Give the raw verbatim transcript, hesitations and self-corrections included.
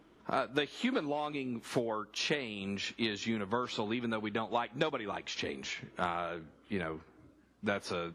Uh, the human longing for change is universal, even though we don't like, nobody likes change. Uh, you know, that's a,